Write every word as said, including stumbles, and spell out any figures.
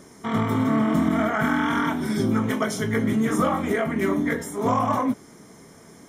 На мне большой комбинезон, я в нем как слон.